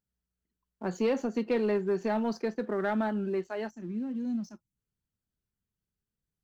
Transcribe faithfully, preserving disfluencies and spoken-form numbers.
Así es, así que les deseamos que este programa les haya servido. Ayúdenos a